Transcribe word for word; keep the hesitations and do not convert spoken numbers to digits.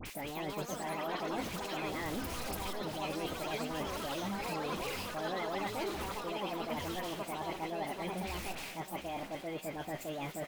Todavía me puse para la bola tener, no hay nada, ¿no? Y ya viene que se va a hacer como y todo lo vuelvo a hacer, y luego como que la sombra como que se va acercando de repente, hasta que de repente dices, no, sabes que ya eso es